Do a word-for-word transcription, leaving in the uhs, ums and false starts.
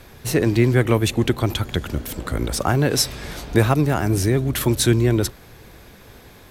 In denen wir, glaube ich, gute Kontakte knüpfen können. Das eine ist, wir haben ja ein sehr gut funktionierendes